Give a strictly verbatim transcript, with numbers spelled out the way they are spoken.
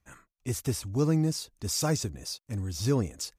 It's this willingness, decisiveness, and resilience